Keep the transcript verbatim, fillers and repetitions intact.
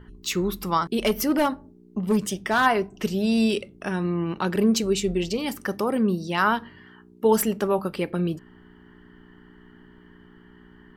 чувства. И отсюда вытекают три эм, ограничивающие убеждения, с которыми я после того, как я помедитировала,